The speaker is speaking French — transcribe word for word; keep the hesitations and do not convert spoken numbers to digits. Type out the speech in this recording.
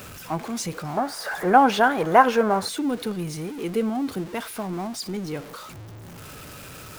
En conséquence, l'engin est largement sous-motorisé et démontre une performance médiocre.